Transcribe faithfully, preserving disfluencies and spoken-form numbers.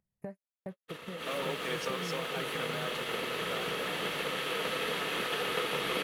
That's that's the point. Oh, okay. So so I can imagine.